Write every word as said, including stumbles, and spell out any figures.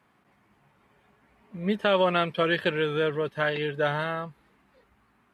می توانم تاریخ رزرو را تغییر دهم؟